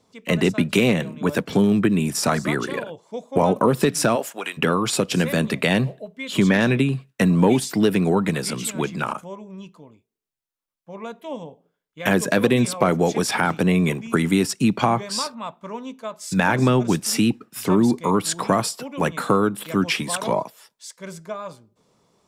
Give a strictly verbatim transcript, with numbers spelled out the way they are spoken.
And it began with a plume beneath Siberia. While Earth itself would endure such an event again, humanity and most living organisms would not. As evidenced by what was happening in previous epochs, magma would seep through Earth's crust like curds through cheesecloth.